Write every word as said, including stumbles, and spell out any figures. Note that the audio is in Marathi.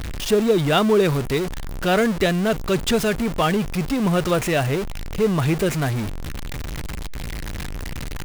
आश्चर्य यामुळे होते कारण त्यांना कच्छसाठी पाणी किती महत्त्वाचे आहे हे माहीतच नाही.